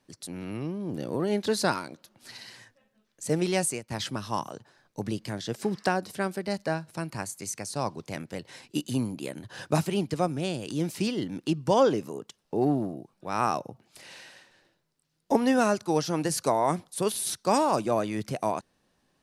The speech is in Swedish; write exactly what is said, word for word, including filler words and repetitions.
Mm, det vore intressant. Sen vill jag se Taj Mahal och bli kanske fotad framför detta fantastiska sagotempel i Indien. Varför inte vara med i en film i Bollywood? Oh, wow. Om nu allt går som det ska, så ska jag ju teater.